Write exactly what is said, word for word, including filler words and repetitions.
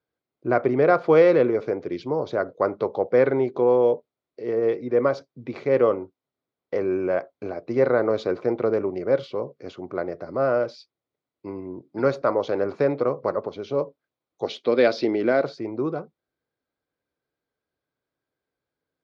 La primera fue el heliocentrismo, o sea, en cuanto Copérnico eh, y demás dijeron el, la Tierra no es el centro del universo, es un planeta más, mmm, no estamos en el centro, bueno, pues eso costó de asimilar sin duda.